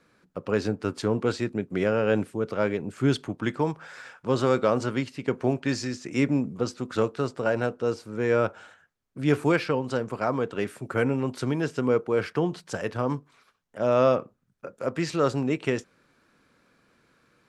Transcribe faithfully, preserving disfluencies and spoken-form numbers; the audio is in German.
eine Präsentation passiert mit mehreren Vortragenden fürs Publikum. Was aber ganz ein wichtiger Punkt ist, ist eben, was du gesagt hast, Reinhard, dass wir, wir Forscher uns einfach auch mal treffen können und zumindest einmal ein paar Stunden Zeit haben, äh, ein bisschen aus dem Nähkästchen